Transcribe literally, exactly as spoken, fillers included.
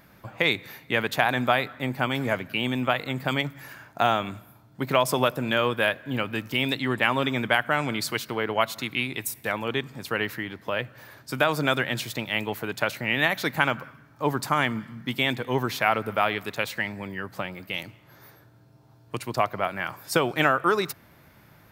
Hey, you have a chat invite incoming, you have a game invite incoming. Um, we could also let them know that you know, the game that you were downloading in the background when you switched away to watch T V, it's downloaded, it's ready for you to play. So that was another interesting angle for the touchscreen. And it actually kind of, over time, began to overshadow the value of the touchscreen when you're playing a game, which we'll talk about now. So in our early